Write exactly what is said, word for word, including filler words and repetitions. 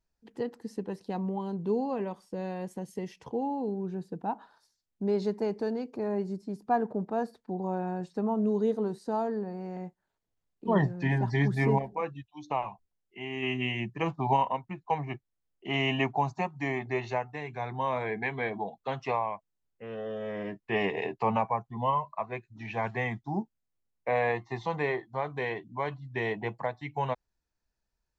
Peut-être que c'est parce qu'il y a moins d'eau, alors ça, ça sèche trop ou je sais pas. Mais j'étais étonnée qu'ils n'utilisent pas le compost pour euh, justement nourrir le sol et, et Oui, je, le faire je, je pousser. vois pas du tout ça. Et très souvent, en plus, comme je... Et le concept de, de jardin également, euh, même, euh, bon, quand tu as euh, tes- ton appartement avec du jardin et tout, euh, ce sont des, donc des, on va dire des, des pratiques qu'on